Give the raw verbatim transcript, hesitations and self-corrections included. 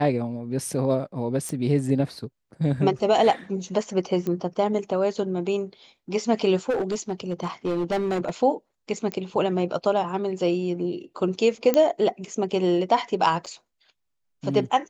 حاجة، هو بس هو هو بس بيهز نفسه. ما انت بقى لا، مش بس بتهز، انت بتعمل توازن ما بين جسمك اللي فوق وجسمك اللي تحت. يعني ده لما يبقى فوق، جسمك اللي فوق لما يبقى طالع عامل زي الكونكيف كده، لا جسمك اللي تحت يبقى عكسه. مم. فتبقى